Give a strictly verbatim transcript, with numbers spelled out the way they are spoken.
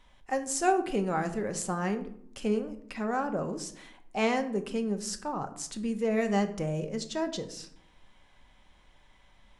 And so King Arthur assigned King Carados and the King of Scots to be there that day as judges.